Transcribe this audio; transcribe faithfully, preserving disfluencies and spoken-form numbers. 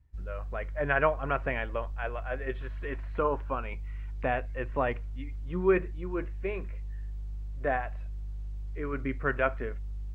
though. Like, and I don't. I'm not saying I don't. I. It's just. It's so funny that it's like you. You would. You would think that it would be productive